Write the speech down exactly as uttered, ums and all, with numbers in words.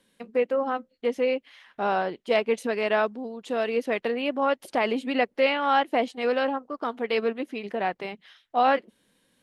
पे तो हम जैसे जैकेट्स वगैरह, बूट्स और ये स्वेटर, ये बहुत स्टाइलिश भी लगते हैं और फैशनेबल, और हमको कंफर्टेबल भी फील कराते हैं। और